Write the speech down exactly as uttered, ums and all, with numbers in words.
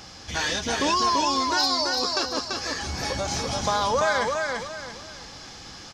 Nah, ya, oh, oh no, no. Power. Power.